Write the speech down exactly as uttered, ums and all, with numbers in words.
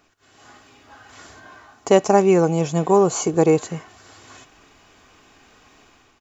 ты отравила нежный голос сигаретой